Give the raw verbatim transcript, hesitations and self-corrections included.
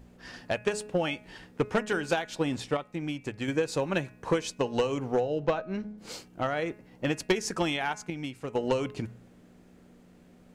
At this point, the printer is actually instructing me to do this, so I'm going to push the load roll button, all right? And it's basically asking me for the load configuration.